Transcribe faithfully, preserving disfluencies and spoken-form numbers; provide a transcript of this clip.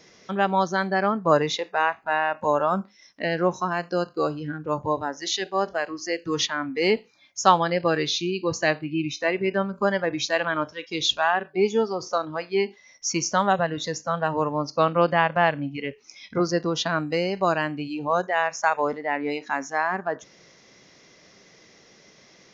و مازندران بارش برف و باران رخ خواهد داد، گاهی همراه با وزش باد. و روز دوشنبه سامانه بارشی گستردگی بیشتری پیدا میکنه و بیشتر مناطق کشور به جز استانهای سیستان و بلوچستان و هرمزگان رو در بر میگیره. روز دوشنبه بارندگی ها در سواحل دریای خزر و